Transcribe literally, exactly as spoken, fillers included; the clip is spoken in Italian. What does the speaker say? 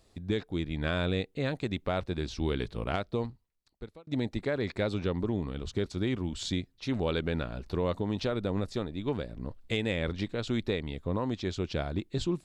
del Quirinale e anche di parte del suo elettorato? Per far dimenticare il caso Gianbruno e lo scherzo dei russi ci vuole ben altro, a cominciare da un'azione di governo energica sui temi economici e sociali e sul